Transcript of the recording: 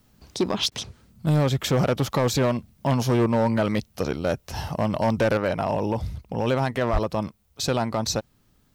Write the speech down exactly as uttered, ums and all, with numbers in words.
kivasti. No joo, syksyharjoituskausi on, on sujunut ongelmitta sille, että on, on terveenä ollut. Mulla oli vähän keväällä ton selän kanssa